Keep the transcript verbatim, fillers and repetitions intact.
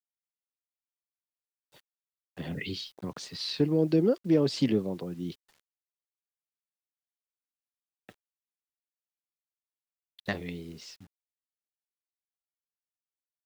Heu, oui, donc c'est seulement demain ou bien aussi le vendredi? Ah oui, c